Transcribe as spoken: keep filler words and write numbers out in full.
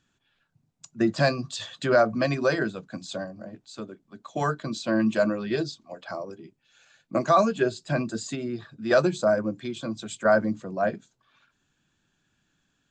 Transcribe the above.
they tend to have many layers of concern, right? So the, the core concern generally is mortality. And oncologists tend to see the other side when patients are striving for life.